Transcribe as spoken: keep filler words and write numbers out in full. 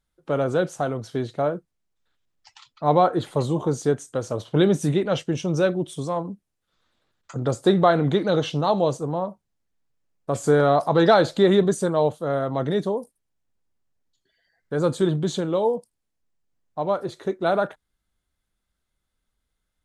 bei der Selbstheilungsfähigkeit. Aber ich versuche es jetzt besser. Das Problem ist, die Gegner spielen schon sehr gut zusammen. Und das Ding bei einem gegnerischen Namor ist immer, dass er. Aber egal, ich gehe hier ein bisschen auf äh, Magneto. Der ist natürlich ein bisschen low. Aber ich krieg leider